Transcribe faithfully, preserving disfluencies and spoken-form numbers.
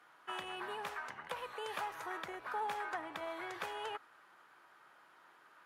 कहती है खुद को बदल दे।